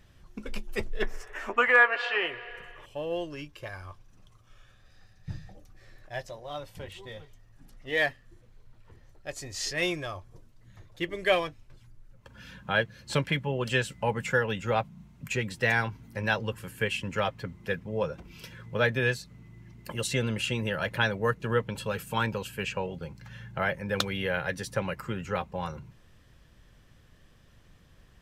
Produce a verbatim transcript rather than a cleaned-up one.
Look at this. Look at that machine. Holy cow. That's a lot of fish there. Yeah. That's insane though. Keep them going. Alright. Some people will just arbitrarily drop jigs down and not look for fish and drop to dead water. What I did is, you'll see on the machine here, I kind of work the rip until I find those fish holding. Alright, and then we uh, I just tell my crew to drop on them.